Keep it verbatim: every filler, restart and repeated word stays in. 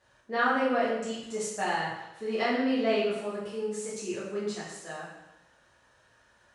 Now they were in deep despair, for the enemy lay before the king's city of Winchester.